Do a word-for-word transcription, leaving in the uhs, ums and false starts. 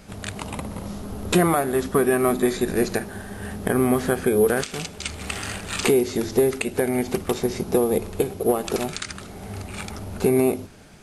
¿Qué más les podríamos decir de esta hermosa figuraza? Que si ustedes quitan este procesito de E cuatro, tiene